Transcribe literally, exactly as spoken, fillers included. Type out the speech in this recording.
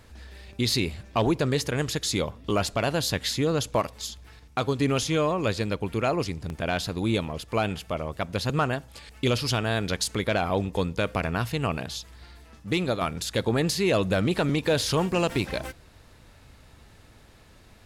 I sí, avui també estrenem secció, l'esperada secció d'esports. A continuació, l'agenda cultural us intentarà seduir amb els plans per al cap de setmana i la Susana ens explicarà un conte per anar fent ones. Vinga, doncs, que comenci el De mica en mica s'omple la pica.